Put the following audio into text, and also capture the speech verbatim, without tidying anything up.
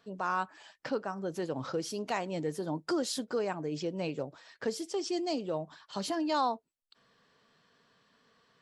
印巴课纲的这种核心概念的这种各式各样的一些内容，可是这些内容好像要